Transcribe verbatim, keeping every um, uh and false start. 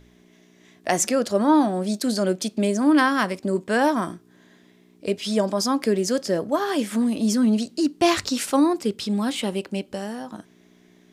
Parce qu'autrement, on vit tous dans nos petites maisons, là, avec nos peurs, et puis en pensant que les autres, waouh, ils, ils ont une vie hyper kiffante, et puis moi, je suis avec mes peurs.